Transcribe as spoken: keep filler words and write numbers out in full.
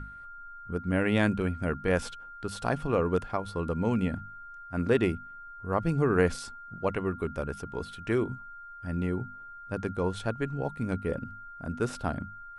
with Marianne doing her best to stifle her with household ammonia, and Liddy rubbing her wrists, whatever good that is supposed to do. I knew that the ghost had been walking again, and this time